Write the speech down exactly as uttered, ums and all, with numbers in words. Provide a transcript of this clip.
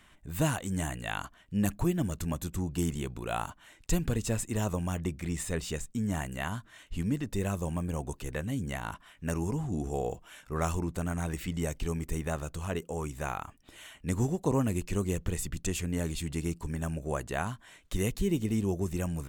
Thaa inyanya na kwina matu matutungeirie mbura. Temperatures irathoma degrees Celsius inyanya, humidity irathoma mirongo kenda na inya, na ruo ruhuho rurahurutana na thibidi ya kilomita ithathatu hari o ithaa. Niguo gukorwo na gikiro gia precipitation ya gicunjĩ gia ikumi na mũgwanja kiria kirigĩrĩirwo guthira